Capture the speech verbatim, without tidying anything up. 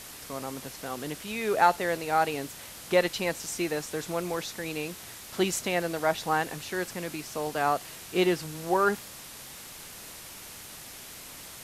what's going on with this film. And if you out there in the audience get a chance to see this, there's one more screening. Please stand in the rush line. I'm sure it's going to be sold out. It is worth